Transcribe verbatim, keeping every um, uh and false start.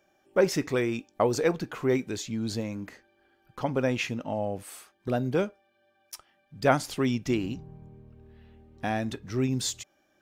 Basically, I was able to create this using a combination of Blender, Daz three D, and Dream Studio.